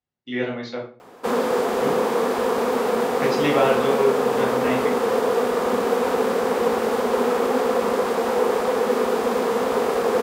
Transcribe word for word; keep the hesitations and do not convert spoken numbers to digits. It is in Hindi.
क्लियर हमेशा। पिछली बार जो जो नहीं